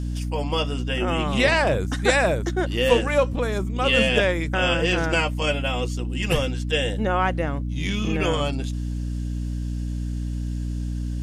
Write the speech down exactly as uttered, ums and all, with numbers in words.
for Mother's Day weekend. Yes, yes. yes. For real players, Mother's yeah. Day. Uh, uh-huh. It's not fun at all, Sybil. You don't understand. No, I don't. You no. don't understand.